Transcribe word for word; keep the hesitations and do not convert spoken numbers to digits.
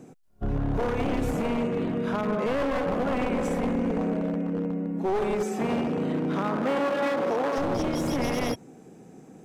कोई सी हमें कोई सी कोई सी हमें कोई सी